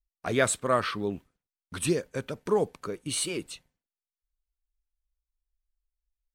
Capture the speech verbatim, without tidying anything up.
А я спрашивал, где эта пробка и сеть?